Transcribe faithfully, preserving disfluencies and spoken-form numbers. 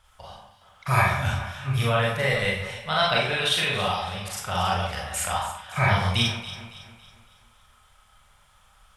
はい。言われて、で、まあなんかいろいろ種類は、あの、いくつかあるわけじゃないですか。はい。あの、ディ